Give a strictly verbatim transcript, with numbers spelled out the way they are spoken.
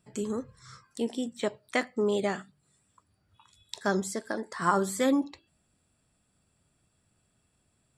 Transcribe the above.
चाहती हूँ, क्योंकि जब तक मेरा कम से कम थाउजेंड